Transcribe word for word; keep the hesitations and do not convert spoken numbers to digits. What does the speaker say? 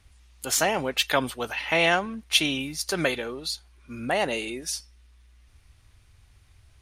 The sandwich comes with ham, cheese, tomatoes, mayonnaise.